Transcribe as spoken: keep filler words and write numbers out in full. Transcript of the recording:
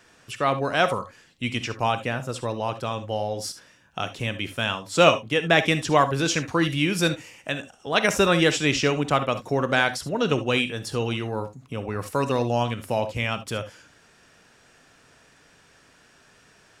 Subscribe wherever you get your podcast. That's where Locked On Vols uh, can be found. So, getting back into our position previews, and and like I said on yesterday's show, we talked about the quarterbacks. Wanted to wait until you were, you know, we were further along in fall camp to